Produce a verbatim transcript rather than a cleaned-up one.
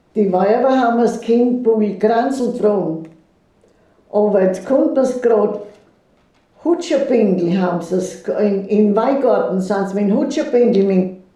Die Weiber haben das Kind Bugelkranzel getragen. Aber jetzt kommt das gerade, Hutscherpindel haben sie es, in, im Weingarten sind sie mit Hutscherpindel, mit